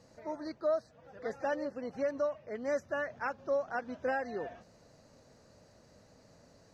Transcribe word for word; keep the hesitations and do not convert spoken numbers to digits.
Públicos que están infringiendo en este acto arbitrario.